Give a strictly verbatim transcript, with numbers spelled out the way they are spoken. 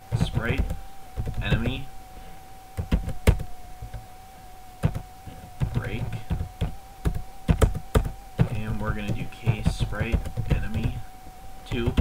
sprite enemy break, and we're going to do case sprite enemy two.